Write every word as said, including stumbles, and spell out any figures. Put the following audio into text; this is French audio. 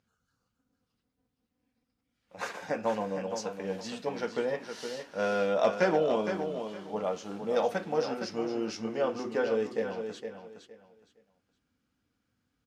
Non, non, non, non, ça fait dix-huit ans que je la connais. Euh, après, bon, après, bon, euh, voilà. Je, mais en fait, moi, je, je, me, je me mets un blocage avec elle. Hein, parce que,